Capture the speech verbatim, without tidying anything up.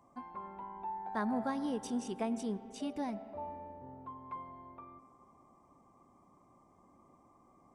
把木瓜叶清洗干净，切断。